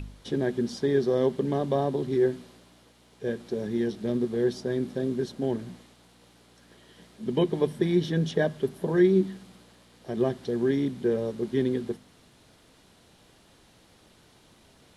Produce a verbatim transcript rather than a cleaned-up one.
And I can see as I open my Bible here that uh, he has done the very same thing this morning. The book of Ephesians chapter three, I'd like to read uh, beginning at the